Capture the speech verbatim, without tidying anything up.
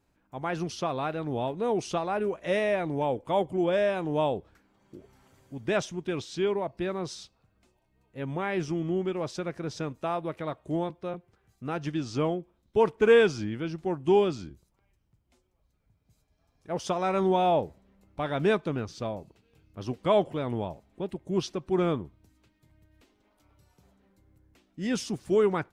a mais um salário anual. Não, o salário é anual, o cálculo é anual. O décimo terceiro apenas é mais um número a ser acrescentado àquela conta na divisão por treze, em vez de por doze. É o salário anual, o pagamento é mensal, mas o cálculo é anual. Quanto custa por ano? Isso foi uma